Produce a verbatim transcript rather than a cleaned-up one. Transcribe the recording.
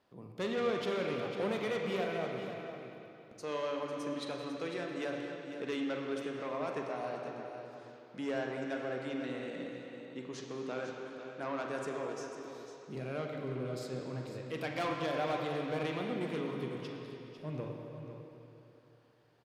Pello Etxeberria, honek ere bihar erabi. Atzo egon zen bizkat frontoian, bihar ere egin behar beste froga bat, eta bihar egindakoarekin ikusiko dut aber nagon ateatzeko bez. Bihar erabakiko du beraz honek ere. Eta gaur ja erabakiaren berri eman du Mikel Urrutikoetxe. Ondo.